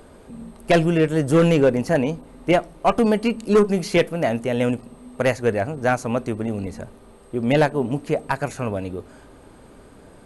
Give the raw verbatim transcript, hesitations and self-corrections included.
क्याल्कुलेटरले जोड्ने गरिन्छ नि त्यहाँ अटोमेटिक इलेक्ट्रोनिक सेट पनि हामी त्यहाँ ल्याउने प्रयास गरिरहेछौँ जहाँसम्म त्यो पनि हुनेछ। यो मेलाको मुख्य आकर्षण भनेको